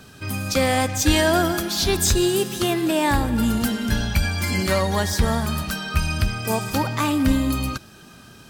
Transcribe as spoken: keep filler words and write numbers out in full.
这就是欺骗了你。若我说我不爱你。